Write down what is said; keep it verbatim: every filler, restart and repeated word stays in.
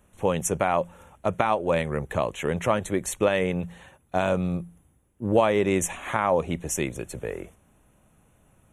points about about weighing room culture and trying to explain um, why it is how he perceives it to be?